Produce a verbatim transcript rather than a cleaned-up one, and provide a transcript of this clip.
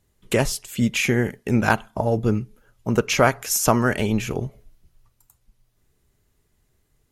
guest feature in that album on the track "Summer Angel".